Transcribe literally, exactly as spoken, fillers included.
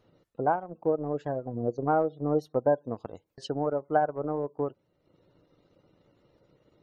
پلار هم کور نه و شاړم زما اوس نو هېڅ په درد نه خورې چې مور او پلار به نه وه کور